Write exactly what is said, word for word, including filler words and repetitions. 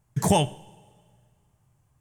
Quote,